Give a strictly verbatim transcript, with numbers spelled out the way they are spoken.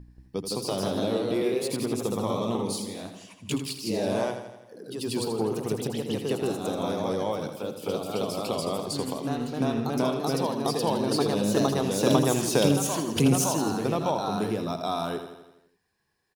But sånt där heller, det skulle vi nästan behöva någon som är duktigare just, just på, på den tekniska biten än vad jag är för att, för att, för att förklara i så fall. Men, men, men, men antagligen, antagligen man kan, man kan, man kan säga att principerna bakom det hela är